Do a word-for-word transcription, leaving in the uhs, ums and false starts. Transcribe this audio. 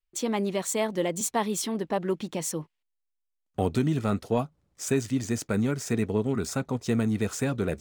vingtième anniversaire de la disparition de Pablo Picasso. En deux mille vingt-trois, seize villes espagnoles célébreront le cinquantième anniversaire de la